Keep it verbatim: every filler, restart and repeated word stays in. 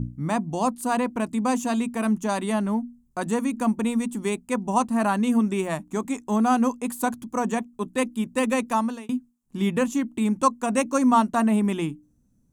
ਮੈਂ ਬਹੁਤ ਸਾਰੇ ਪ੍ਰਤਿਭਾਸ਼ਾਲੀ ਕਰਮਚਾਰੀਆਂ ਨੂੰ ਅਜੇ ਵੀ ਕੰਪਨੀ ਵਿੱਚ ਵੇਖ ਕੇ ਬਹੁਤ ਹੈਰਾਨੀ ਹੁੰਦੀ ਹੈ ਕਿਉਂਕਿ ਉਨ੍ਹਾਂ ਨੂੰ ਇੱਕ ਸਖ਼ਤ ਪ੍ਰੋਜੈਕਟ ਉੱਤੇ ਕੀਤੇ ਗਏ ਕੰਮ ਲਈ ਲੀਡਰਸ਼ਿਪ ਟੀਮ ਤੋਂ ਕਦੇ ਕੋਈ ਮਾਨਤਾ ਨਹੀਂ ਮਿਲੀ।